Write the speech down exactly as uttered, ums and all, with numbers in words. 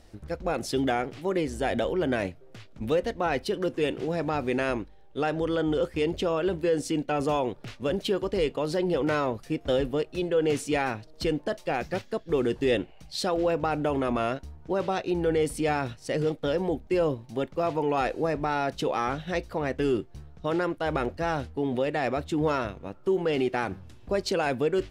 Các bạn xứng đáng vô địch giải đấu lần này. Với thất bại trước đội tuyển U hai ba Việt Nam, lại một lần nữa khiến cho huấn luyện viên Sintayong vẫn chưa có thể có danh hiệu nào khi tới với Indonesia trên tất cả các cấp độ đội tuyển. Sau U hai ba Đông Nam Á, U hai ba Indonesia sẽ hướng tới mục tiêu vượt qua vòng loại U hai ba châu Á hai không hai tư. Họ nằm tại bảng K cùng với Đài Bắc Trung Hoa và Turkmenistan. Quay trở lại với đội